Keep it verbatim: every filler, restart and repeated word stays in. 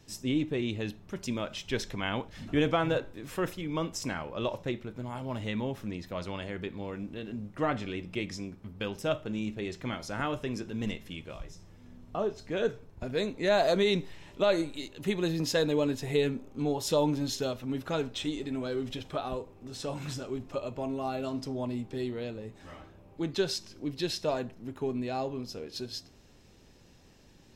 The E P has pretty much just come out. You're in a band that, for a few months now, a lot of people have been like, I want to hear more from these guys, I want to hear a bit more, and, and gradually the gigs have built up and the E P has come out. So how are things at the minute for you guys? Oh, it's good, I think. Yeah, I mean, like, people have been saying they wanted to hear more songs and stuff, and we've kind of cheated in a way. We've just put out the songs that we've put up online onto one E P, really. Right. We've just, we've just started recording the album, so it's just...